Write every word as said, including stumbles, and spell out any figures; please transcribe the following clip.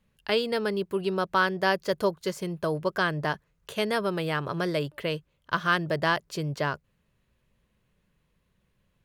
ꯑꯩꯅ ꯃꯅꯤꯄꯨꯔꯒꯤ ꯃꯄꯥꯟꯗ ꯆꯠꯊꯣꯛ ꯆꯠꯁꯤꯟ ꯇꯧꯕꯀꯥꯟꯗ ꯈꯦꯟꯅꯕ ꯃꯌꯥꯝ ꯑꯃ ꯂꯩꯈ꯭ꯔꯦ, ꯑꯍꯥꯟꯕꯗ ꯆꯤꯟꯖꯥꯛ꯫